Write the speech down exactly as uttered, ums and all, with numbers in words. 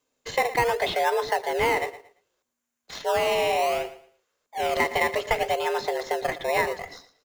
cercano que llegamos a tener fue eh, la terapista que teníamos en el centro de estudiantes.